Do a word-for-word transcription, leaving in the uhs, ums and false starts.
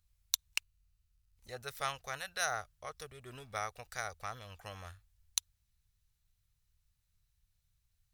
Yɛdze fankwan da a ɔtɔ do aduonu baako kaa Kwame Nkrumah.